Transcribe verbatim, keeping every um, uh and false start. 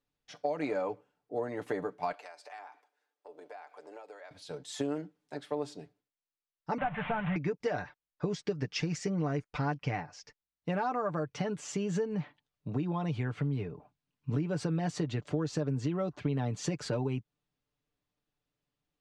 audio or in your favorite podcast app. We'll be back with another episode soon. Thanks for listening. I'm Doctor Sanjay Gupta, host of the Chasing Life podcast. In honor of our tenth season, we want to hear from you. Leave us a message at four seven zero, three nine six, zero eight